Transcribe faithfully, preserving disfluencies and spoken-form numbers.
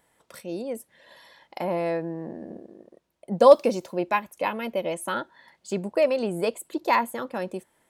prise. Euh, d'autres que j'ai trouvées particulièrement intéressantes, j'ai beaucoup aimé les explications qui ont été